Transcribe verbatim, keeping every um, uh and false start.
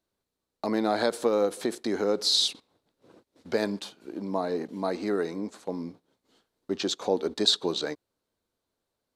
I mean, I have a fifty hertz band in my, my hearing, from, which is called a disco zeng.